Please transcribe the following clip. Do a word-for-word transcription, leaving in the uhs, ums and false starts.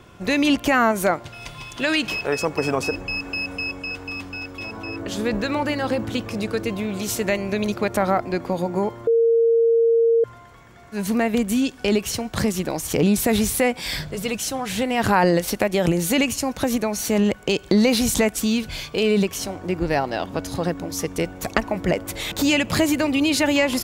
deux mille quinze. Loïc. Élection présidentielle. Je vais te demander une réplique du côté du lycée d'Anne-Dominique Ouattara de Korogo. Vous m'avez dit élection présidentielle. Il s'agissait des élections générales, c'est-à-dire les élections présidentielles et législatives et l'élection des gouverneurs. Votre réponse était incomplète. Qui est le président du Nigeria ?